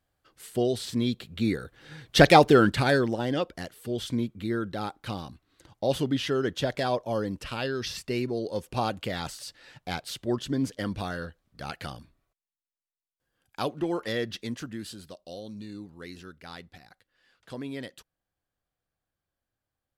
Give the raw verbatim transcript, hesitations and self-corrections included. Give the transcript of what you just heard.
Full Sneak Gear. Check out their entire lineup at full sneak gear dot com. Also be sure to check out our entire stable of podcasts at sportsmans empire dot com. Outdoor Edge introduces the all-new Razor Guide Pack, coming in at